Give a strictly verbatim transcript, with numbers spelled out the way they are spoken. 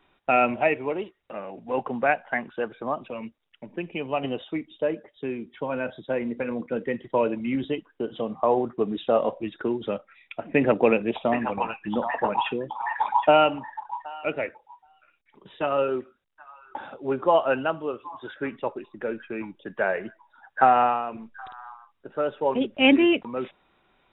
Um, hey everybody, uh, welcome back. Thanks ever so much. Um, I'm thinking of running a sweepstake to try and ascertain if anyone can identify the music that's on hold when we start off these calls. I, I think I've got it this time, but I'm not quite sure. Um, okay, so we've got a number of discrete topics to go through today. Um, the first one, hey, Andy. The most